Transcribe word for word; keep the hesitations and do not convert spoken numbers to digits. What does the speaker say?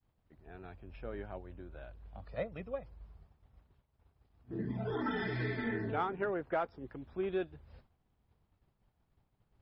And I can show you how we do that. Okay, lead the way. Down here we've got some completed